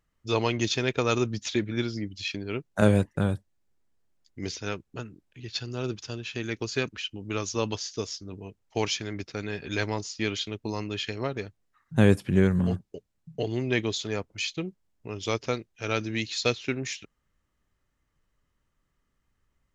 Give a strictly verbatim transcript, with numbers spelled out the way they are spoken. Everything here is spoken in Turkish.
Zaman geçene kadar da bitirebiliriz gibi düşünüyorum. Evet, evet. Mesela ben geçenlerde bir tane şey Legosu yapmıştım. Bu biraz daha basit aslında bu. Porsche'nin bir tane Le Mans yarışında kullandığı şey var ya. Evet, biliyorum O, onu. o- onun Legosunu yapmıştım. Zaten herhalde bir iki saat sürmüştü.